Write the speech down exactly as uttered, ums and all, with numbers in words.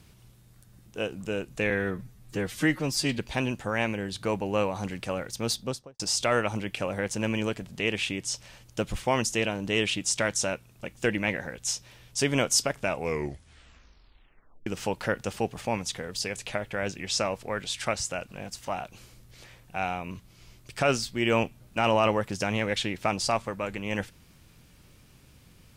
the, the their their frequency dependent parameters go below one hundred kilohertz. Most most places start at one hundred kilohertz, and then when you look at the data sheets, the performance data on the data sheet starts at like thirty megahertz. So even though it's spec'd that low, the full cur the full performance curve. So you have to characterize it yourself, or just trust that man, it's flat. Um, because we don't, not a lot of work is done here. We actually found a software bug in the interface.